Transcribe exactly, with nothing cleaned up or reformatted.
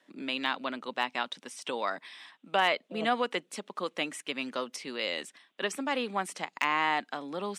may not want to go back out to the store. But we know what the typical Thanksgiving go-to is. But if somebody wants to add a little